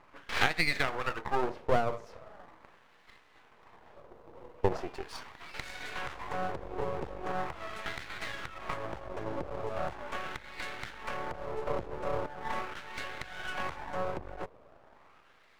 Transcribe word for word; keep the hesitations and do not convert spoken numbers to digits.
I think he's got one of the coolest sprouts in Citrus.